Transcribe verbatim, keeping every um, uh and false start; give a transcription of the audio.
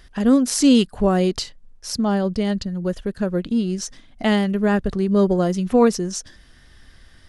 I don't see quite, smiled Danton with recovered ease and rapidly mobilizing forces.